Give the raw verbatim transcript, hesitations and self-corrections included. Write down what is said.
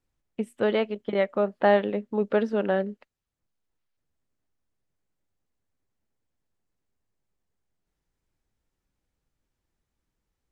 historia que quería contarle, muy personal.